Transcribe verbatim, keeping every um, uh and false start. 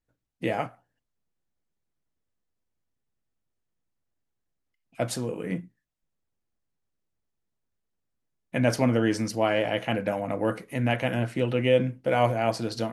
Yeah, absolutely. And that's one of the reasons why I kind of don't want to work in that kind of field again. But I I also just don't